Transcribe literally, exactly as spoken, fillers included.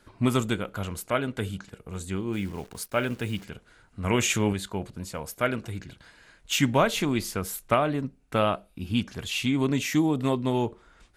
Ми завжди кажемо Сталін та Гітлер розділили Європу. Сталін та Гітлер нарощував військовий потенціал. Сталін та Гітлер. Чи бачилися Сталін та Гітлер? Чи вони чули один одного